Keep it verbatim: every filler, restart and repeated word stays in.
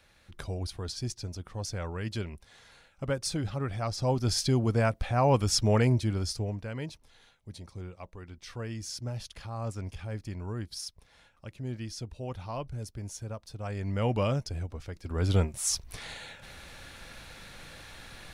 Calls for assistance across our region. About two hundred households are still without power this morning due to the storm damage, which included uprooted trees, smashed cars and caved-in roofs. A community support hub has been set up today in Melbourne to help affected residents.